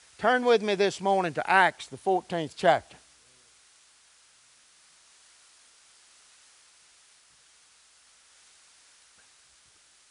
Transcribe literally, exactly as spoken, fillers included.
Turn with me this morning to Acts, the fourteenth chapter.